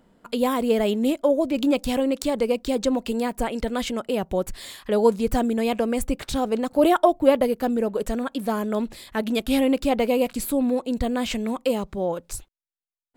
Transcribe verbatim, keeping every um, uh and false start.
ya riera-ini uguthie nginya kiharo-ini kia ndege kia Jomo Kenyatta International Airport ari uguthie terminal ya domestic travel na kuria ukuya ndagika mirongo itano na ithano nginya kiharo-ini kia ndege kia Kisumu International Airport.